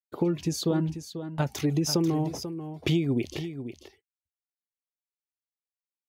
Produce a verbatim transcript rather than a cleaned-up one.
call this one a traditional pig wheel.